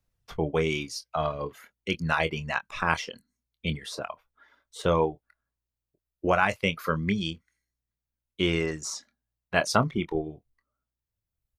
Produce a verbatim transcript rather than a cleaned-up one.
ways of igniting that passion in yourself. So what I think for me is that some people